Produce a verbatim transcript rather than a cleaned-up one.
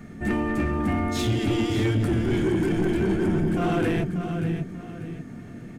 散りゆく彼